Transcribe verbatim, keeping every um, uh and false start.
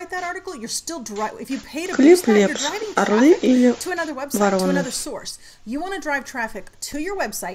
that article, you're still driving. If you pay to boost that, you're driving traffic to another website, to another source. You want to drive traffic to your website